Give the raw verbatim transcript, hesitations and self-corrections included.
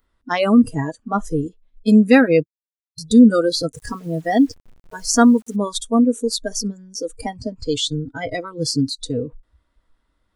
My own cat, Muffy, invariably takes due notice of the coming event by some of the most wonderful specimens of cantation I ever listened to.